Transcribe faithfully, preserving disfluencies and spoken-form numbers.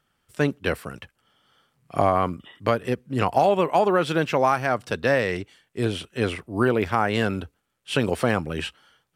think different. Um, but it, you know, all the all the residential I have today is is really high end single families.